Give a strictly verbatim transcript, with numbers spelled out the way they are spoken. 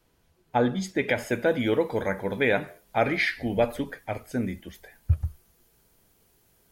Albiste kazetari orokorrak, ordea, arrisku batzuk hartzen dituzte.